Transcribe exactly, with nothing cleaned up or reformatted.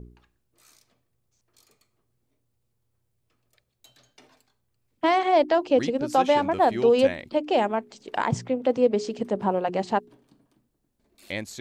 হ্যাঁ হ্যাঁ, এটাও খেয়েছি, কিন্তু তবে Reposition আমার the না fuel দইয়ের tank থেকে আমার আইসক্রিমটা দিয়ে বেশি খেতে ভালো লাগে আর স্বাদ and